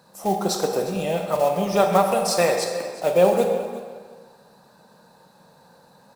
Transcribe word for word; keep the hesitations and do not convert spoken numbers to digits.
Fulques que tenia amb el meu germà Francesc, a veure...